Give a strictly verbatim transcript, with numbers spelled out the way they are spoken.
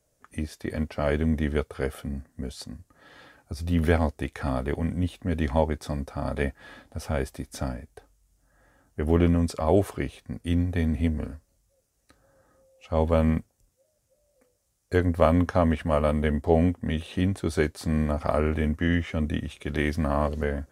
ist die Entscheidung, die wir treffen müssen. Also die vertikale und nicht mehr die horizontale, das heißt die Zeit. Wir wollen uns aufrichten in den Himmel. Schau, wann irgendwann kam ich mal an den Punkt, mich hinzusetzen nach all den Büchern, die ich gelesen habe,